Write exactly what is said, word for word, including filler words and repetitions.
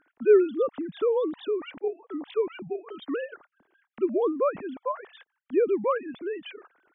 There is nothing so unsociable and sociable as man. The one by his vice, the other by his nature.